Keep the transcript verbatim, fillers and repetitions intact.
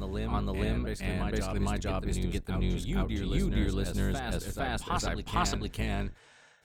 the limb on the limb. Basically, my basically job, my job is to get the news out to you, dear listeners, as fast as I possibly can.